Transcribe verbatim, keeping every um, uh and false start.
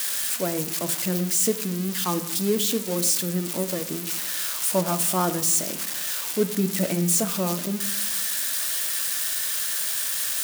way of telling Sydney how dear she was to him already, for her father's sake, would be to answer her in